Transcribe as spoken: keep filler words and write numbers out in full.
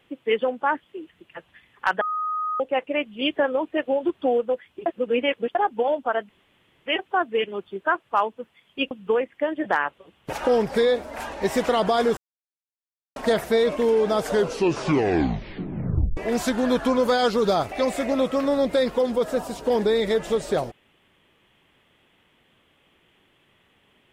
que sejam pacíficas. A da que acredita no segundo turno e tudo isso será bom para desfazer notícias falsas e os dois candidatos. Conter esse trabalho que é feito nas redes sociais. Um segundo turno vai ajudar, porque um segundo turno não tem como você se esconder em rede social.